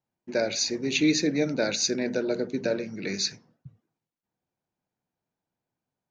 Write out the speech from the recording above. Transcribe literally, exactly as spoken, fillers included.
Darcy decise di andarsene dalla capitale inglese.